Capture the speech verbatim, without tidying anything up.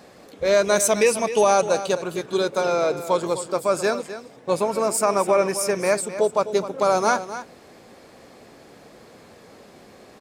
É, nessa mesma toada que a Prefeitura tá, de Foz do Iguaçu está fazendo, nós vamos lançar agora nesse semestre o Poupa Tempo Paraná,